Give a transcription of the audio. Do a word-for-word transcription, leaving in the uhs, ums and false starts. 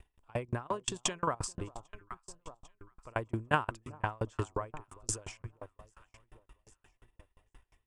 I acknowledge his generosity, but I do not acknowledge his right of possession.